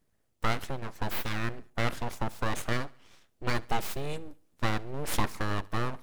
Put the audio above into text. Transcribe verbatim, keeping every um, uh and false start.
برخی نخستیان برخی خفاش‌ها مدرسین و موش خردمند